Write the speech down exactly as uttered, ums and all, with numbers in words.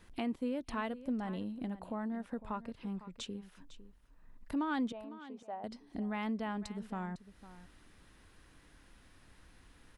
Anthea tied up the money in a corner of her pocket handkerchief. "Come on, James," she said, and ran down to the farm.